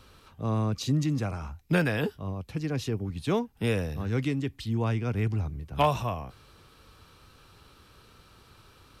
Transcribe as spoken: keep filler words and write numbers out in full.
어, 진진자라. 네네. 어, 태진아 씨의 곡이죠. 예. 어, 여기에 이제 비와이가 랩을 합니다. 아하.